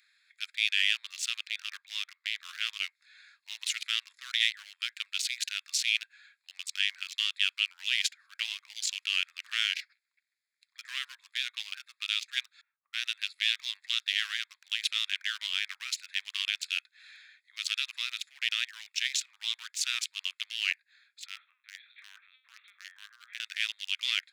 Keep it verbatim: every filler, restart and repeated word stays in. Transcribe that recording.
fifteen a m in the seventeen hundred block of Beaver Avenue. Officers found a thirty-eight-year-old victim deceased at the scene. The woman's name has not yet been released. Her dog also died in the crash. The driver of the vehicle had hit the pedestrian, abandoned his vehicle, and fled the area, but police found him nearby and arrested him without incident. He was identified as forty-nine-year-old Jason Robert Sassman of Des Moines. Sassman faces charges of first-degree murder and animal neglect.